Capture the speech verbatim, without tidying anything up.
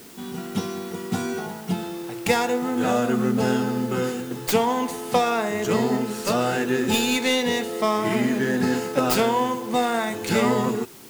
I gotta remember, gotta remember. Don't fight don't it, fight it. Even if I, even if I don't like don't it.